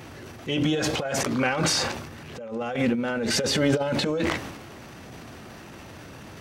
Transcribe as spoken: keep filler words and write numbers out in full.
A B S plastic mounts that allow you to mount accessories onto it.